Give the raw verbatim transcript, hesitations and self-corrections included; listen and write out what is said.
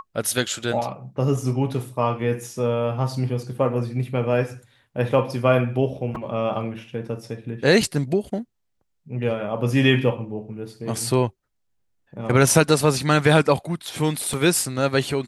als Werkstudent? Boah, das ist eine gute Frage. Jetzt äh, hast du mich was gefragt, was ich nicht mehr weiß. Ich glaube, sie war in Bochum äh, angestellt tatsächlich. Echt? In Bochum? Ja, ja, aber sie lebt auch in Bochum, Ach deswegen. so. Ja, aber Ja. das ist halt das, was ich meine, wäre halt auch gut für uns zu wissen, ne? Welche